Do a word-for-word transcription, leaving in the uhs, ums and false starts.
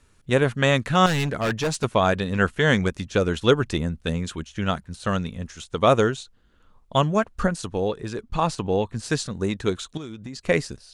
Yet if mankind are justified in interfering with each other's liberty in things which do not concern the interest of others, on what principle is it possible consistently to exclude these cases?